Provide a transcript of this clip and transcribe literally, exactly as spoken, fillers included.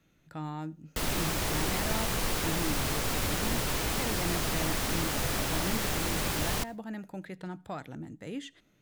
a hanem konkrétan a parlamentbe is,